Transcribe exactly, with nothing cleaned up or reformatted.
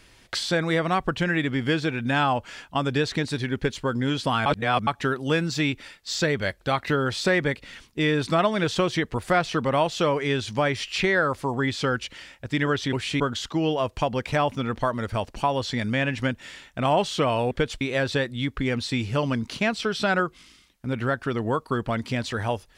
And we have an opportunity to be visited now on the Disc Institute of Pittsburgh Newsline. Now, Doctor Lindsay Sabik. Doctor Sabik is not only an associate professor, but also is vice chair for research at the University of Pittsburgh School of Public Health in the Department of Health Policy and Management, and also Pittsburgh as at U P M C Hillman Cancer Center and the director of the work group on cancer health